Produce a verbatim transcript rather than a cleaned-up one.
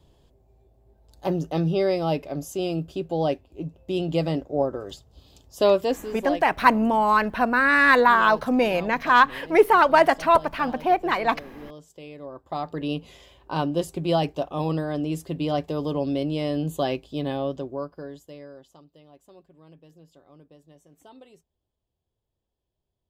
I'm, I'm hearing like, I'm seeing people like being given orders. So if this is มีตั้งแต่พันมอญพม่าลาวเขมรนะคะไม่ทราบว่าจะชอบประทางประเทศไหนล่ะ real estate or a property um, this could be like the owner and these could be like their little minions like you know the workers there or something like someone could run a business or own a business and somebody's